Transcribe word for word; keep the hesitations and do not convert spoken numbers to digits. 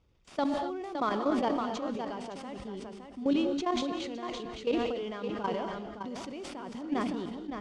संपूर्ण मानवजातीच्या विकासासाठी मुलींच्या शिक्षणाइतके परिणामकारक दुसरे साधन नाही.